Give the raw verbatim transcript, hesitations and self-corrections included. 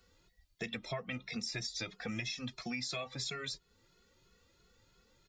The department consists of commissioned police officers